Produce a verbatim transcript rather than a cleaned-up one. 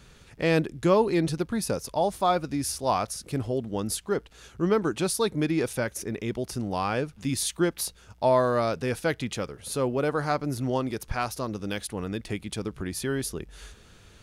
and go into the presets. All five of these slots can hold one script. Remember, just like MIDI effects in Ableton Live, these scripts are, uh, they affect each other. So whatever happens in one gets passed on to the next one, and they take each other pretty seriously.